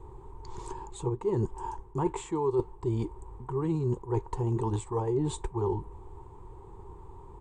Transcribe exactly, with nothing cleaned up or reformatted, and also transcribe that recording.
So again, make sure that the green rectangle is raised. We'll